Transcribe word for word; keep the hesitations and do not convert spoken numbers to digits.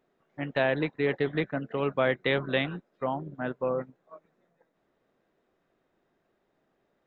Entirely creatively controlled by Dave Ling from Melbourne.